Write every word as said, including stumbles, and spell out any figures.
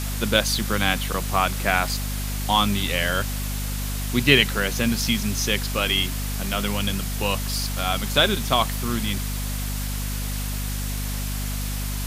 the best Supernatural podcast on the air. We did it, Chris. End of season six, buddy. Another one in the books. Uh, I'm excited to talk through the